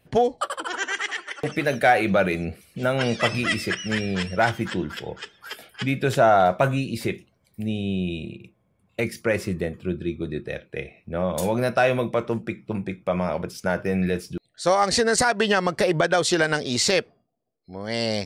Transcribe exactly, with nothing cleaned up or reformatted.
po. Yung pinagkaiba rin ng pag-iisip ni Raffy Tulfo dito sa pag-iisip ni ex-President Rodrigo Duterte. No? Huwag na tayo magpatumpik-tumpik pa mga kapatid natin. Let's do. So ang sinasabi niya, magkaiba daw sila ng isip. Mwe.